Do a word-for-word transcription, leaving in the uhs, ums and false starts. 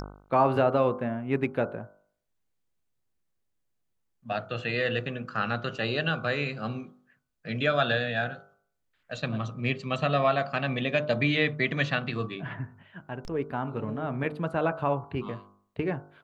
Carb ज्यादा होते हैं, ये दिक्कत है। बात तो सही है, लेकिन खाना तो चाहिए ना भाई, हम इंडिया वाले हैं यार। ऐसे मस, मिर्च मसाला वाला खाना मिलेगा तभी ये पेट में शांति होगी। अरे तो एक काम करो ना, मिर्च मसाला खाओ, ठीक है। हाँ। ठीक है।